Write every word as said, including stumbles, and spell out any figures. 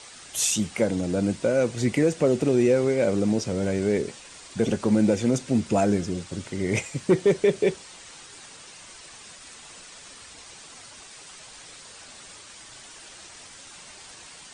Sí, carnal, la neta, pues si quieres para otro día, güey, hablamos a ver ahí de, de recomendaciones puntuales, güey, porque